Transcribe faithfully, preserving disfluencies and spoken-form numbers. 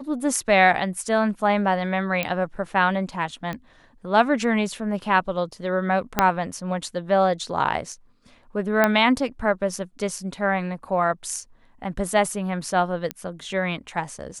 with despair and still inflamed by the memory of a profound attachment, the lover journeys from the capital to the remote province in which the village lies, with the romantic purpose of disinterring the corpse and possessing himself of its luxuriant tresses.